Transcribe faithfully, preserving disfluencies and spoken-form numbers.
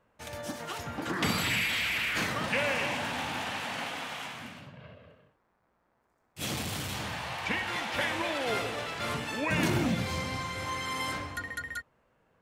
Team K. Rool wins.